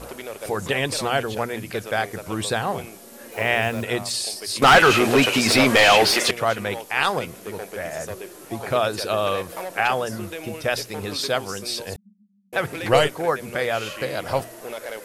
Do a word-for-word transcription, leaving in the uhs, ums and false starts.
for Dan Snyder wanting to get back at Bruce Allen. And it's Snyder who leaked these emails to try to make Allen look bad because of Allen contesting his severance and having to go to court and pay out his pay out.